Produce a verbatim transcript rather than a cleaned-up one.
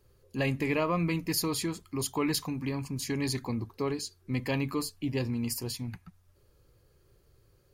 La integraban veinte socios, los cuales cumplían funciones de conductores, mecánicos y de administración.